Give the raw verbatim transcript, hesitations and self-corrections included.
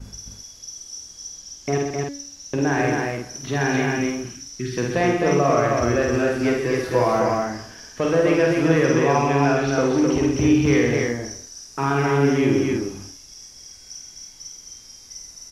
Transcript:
And, and tonight, Johnny, you should thank the Lord for letting us get this far, for letting us live long enough so we can be here honoring you.